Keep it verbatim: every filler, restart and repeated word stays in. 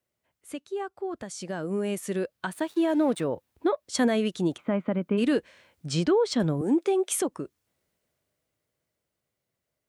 関谷光太氏が運営する旭屋農場の社内ウィキに記載されている自動車の運転規則。